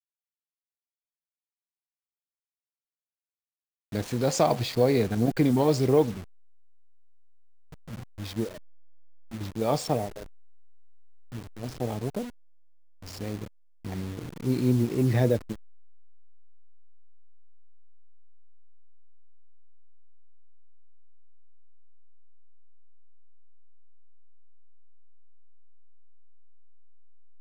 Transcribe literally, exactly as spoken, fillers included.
بس ده صعب شوية، ده ممكن يبوظ الركبة. مش بي... مش بيأثر على مش بيأثر على الركب. ازاي ده؟ يعني ايه ايه ال- إيه الهدف؟